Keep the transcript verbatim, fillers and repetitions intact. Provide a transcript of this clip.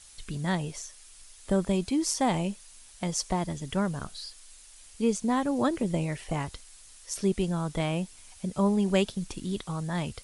to be nice, though they do say, as fat as a dormouse. It is not a wonder they are fat, sleeping all day and only waking to eat all night.